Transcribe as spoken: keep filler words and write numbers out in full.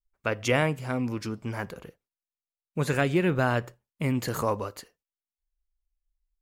و جنگ هم وجود نداره. متغیر بعد انتخاباته.